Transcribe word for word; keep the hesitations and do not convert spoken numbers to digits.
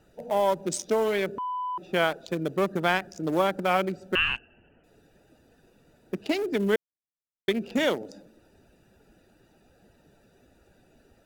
of the story of the church in the book of Acts and the work of the Holy Spirit, the kingdom really has been killed.